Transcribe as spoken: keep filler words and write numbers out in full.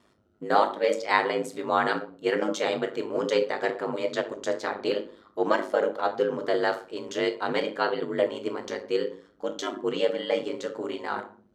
North west airlines விமானம் இருநூற்றி ஐம்பத்தி மூன்றை தகர்க்க முயன்ற குற்றச்சாட்டில் உமர் ஃபருக் அப்துல் முதல்லப் இன்று அமெரிக்காவில் உள்ள நீதிமன்றத்தில் குற்றம் புரியவில்லை என்று கூறினார்.